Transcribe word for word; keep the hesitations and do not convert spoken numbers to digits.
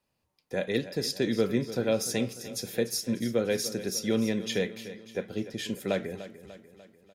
Der älteste Überwinterer senkt die zerfetzten Überreste des Union Jack, der britischen Flagge.